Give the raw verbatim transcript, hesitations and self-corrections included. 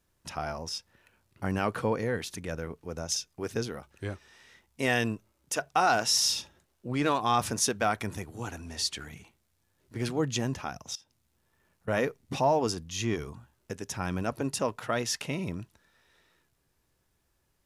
Gentiles are now co-heirs together with us, with Israel. Yeah. And to us, we don't often sit back and think, what a mystery, because we're Gentiles, right? Paul was a Jew at the time, and up until Christ came,